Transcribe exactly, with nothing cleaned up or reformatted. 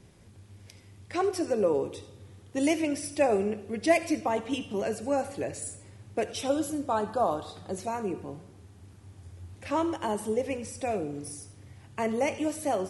Come to the Lord, the living stone rejected by people as worthless, but chosen by God as valuable. Come as living stones, and let yourselves